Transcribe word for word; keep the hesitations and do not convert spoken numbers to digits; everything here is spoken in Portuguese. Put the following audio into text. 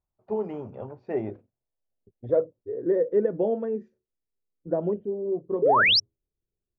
Tuning, eu não sei. Já, ele, é- ele é bom, mas dá muito problema.